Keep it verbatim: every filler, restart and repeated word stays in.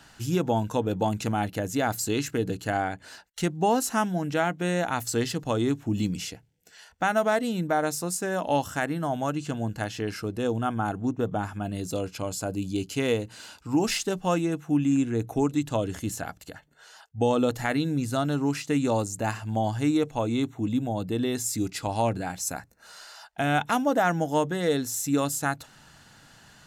هی بانک‌ها به بانک مرکزی افزایش پیدا کرد که باز هم منجر به افزایش پایه پولی میشه. بنابراین بر اساس آخرین آماری که منتشر شده، اونم مربوط به بهمن هزار و چهارصد و یک، رشد پایه پولی رکوردی تاریخی ثبت کرد. بالاترین میزان رشد یازده ماهه پایه پولی معادل سی و چهار درصد. اما در مقابل سیاست